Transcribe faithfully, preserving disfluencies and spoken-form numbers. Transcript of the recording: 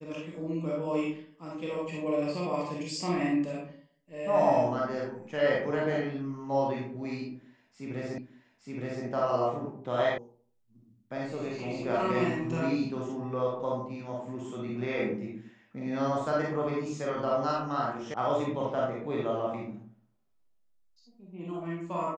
perché comunque poi anche l'occhio vuole la sua parte, giustamente. No, ma Ehm, de- cioè, pure per il modo in cui si, prese- si presentava la frutta, ecco, penso sì, che sì, comunque abbia sicuramente. influito sul continuo afflusso di clienti. Quindi, nonostante provenissero da un armadio, cioè, la cosa importante è quello alla fine. Sì, sì, sì, no, ma infatti.